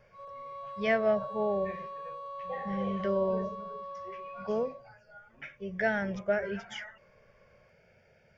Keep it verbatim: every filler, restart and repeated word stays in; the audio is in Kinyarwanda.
y'abahondogo iganzwa ityo.